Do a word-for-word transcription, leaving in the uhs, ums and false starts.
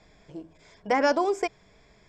देहरादून से